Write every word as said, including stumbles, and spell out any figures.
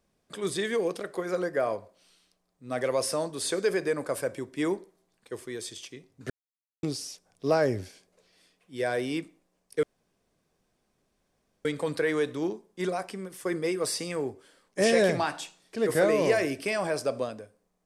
Inclusive, outra coisa legal, na gravação do seu D V D no Café Piu Piu, que eu fui assistir. Live. E aí eu, eu encontrei o Edu e lá que foi meio assim o, o é, checkmate. Que legal. Eu falei, e aí, quem é o resto da banda?